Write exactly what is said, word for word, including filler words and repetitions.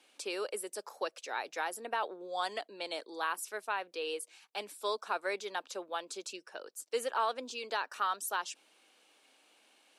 Two is it's a quick dry. Dries in about one minute, lasts for five days, and full coverage in up to one to two coats. Visit olive and june dot com slash